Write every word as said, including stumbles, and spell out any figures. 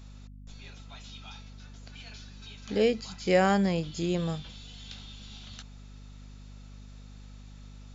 леди диана и дима